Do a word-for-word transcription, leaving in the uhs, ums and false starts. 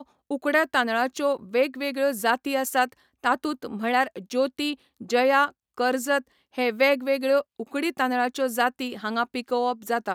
उकड्या तांदळाच्यो वेगवेगळ्यो जाती आसात तातूंत म्हळ्यार ज्योती, जया, करजत हे वेगवेगळ्यो उकडी तांदळाच्यो जाती हांगा पिकोवप जाता.